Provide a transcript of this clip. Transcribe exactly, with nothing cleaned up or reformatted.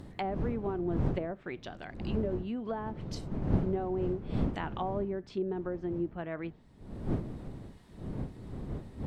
everyone was there for each other. You know, you left knowing that all your team members and you put everything